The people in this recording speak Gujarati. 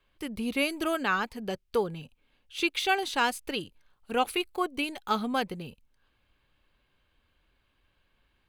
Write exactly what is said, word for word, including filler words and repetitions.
ધીરેન્દ્રોનાથ દત્તોને, શિક્ષણશાસ્ત્રી રૉફિકુદ્દીન અહમદને.